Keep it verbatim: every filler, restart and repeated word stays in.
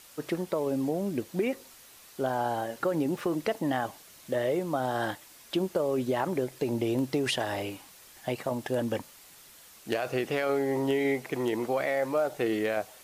Chúng tôi muốn được biết là có những phương cách nào để mà chúng tôi giảm được tiền điện tiêu xài hay không thưa anh Bình? Dạ thì theo như kinh nghiệm của em á, thì